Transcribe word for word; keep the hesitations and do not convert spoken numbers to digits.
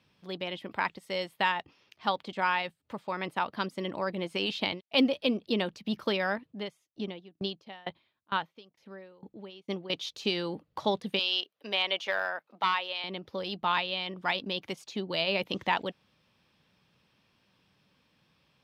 management practices that help to drive performance outcomes in an organization. And, and you know, to be clear, this, you know, you need to uh, think through ways in which to cultivate manager buy-in, employee buy-in, right? Make this two-way. I think that would